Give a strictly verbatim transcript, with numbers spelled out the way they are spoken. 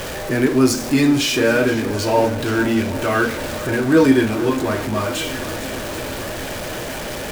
And it was in shed, and it was all dirty and dark, and it really didn't look like much.